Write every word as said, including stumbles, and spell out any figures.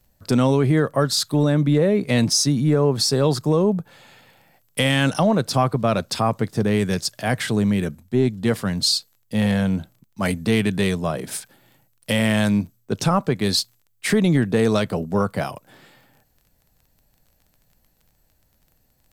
Danilo here, Art School M B A and C E O of Sales Globe. And I want to talk about a topic today that's actually made a big difference in my day-to-day life. And the topic is treating your day like a workout.